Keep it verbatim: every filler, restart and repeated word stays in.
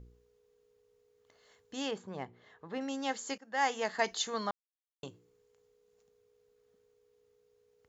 Песня «Вы меня всегда я хочу на».